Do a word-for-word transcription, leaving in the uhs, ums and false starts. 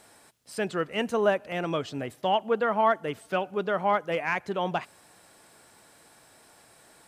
Center of intellect and emotion. They thought with their heart, they felt with their heart, they acted on behalf.